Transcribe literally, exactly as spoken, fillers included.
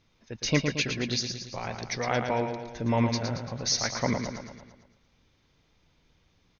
The temperature registered by the dry bulb thermometer of a cycrometer.